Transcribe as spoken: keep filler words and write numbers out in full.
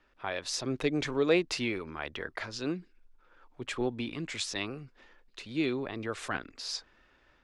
I have something to relate to you, my dear cousin, which will be interesting to you and your friends.